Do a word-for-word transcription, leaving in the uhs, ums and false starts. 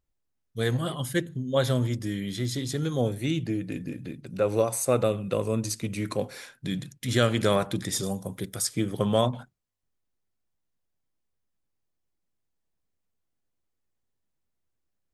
Ouais, moi, en fait, moi, j'ai envie de, j'ai, j'ai j'ai même envie de, de, de, de- d'avoir ça dans, dans un disque dur, com- de, de- j'ai envie d'avoir toutes les saisons complètes parce que vraiment,